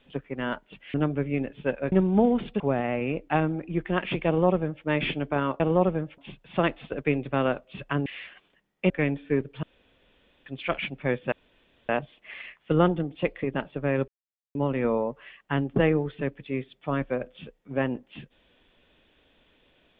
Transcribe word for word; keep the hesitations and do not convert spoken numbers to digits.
looking at the number of units that are in a more specific way. Um, you can actually get a lot of information about a lot of inf sites that are being developed and going through the construction process. For London particularly, that's available in Molior, and they also produce private rent